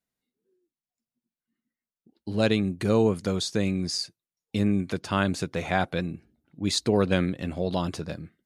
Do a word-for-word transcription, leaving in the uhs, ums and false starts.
letting go of those things in the times that they happen, we store them and hold on to them.